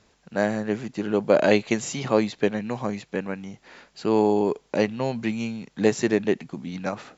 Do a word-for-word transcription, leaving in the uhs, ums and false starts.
nine hundred fifty dollar but I can see how you spend I know how you spend money so I know bringing lesser than that could be enough